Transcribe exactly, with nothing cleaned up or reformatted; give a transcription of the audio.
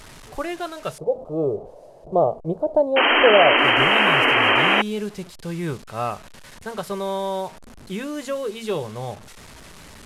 これがなんかすごくまあ見方によってはドラマンスとかの ビーエル 的というか、なんかその友情以上の